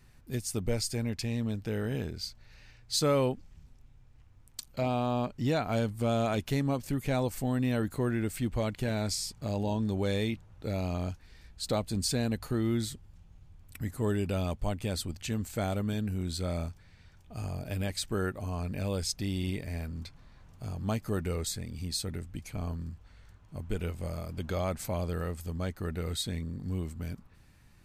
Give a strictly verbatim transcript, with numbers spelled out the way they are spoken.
it's the best entertainment there is. So, uh, yeah, I've uh, I came up through California. I recorded a few podcasts along the way. Uh, stopped in Santa Cruz, recorded a podcast with Jim Fadiman, who's uh, uh, an expert on L S D and uh, microdosing. He's sort of become a bit of uh, the godfather of the microdosing movement.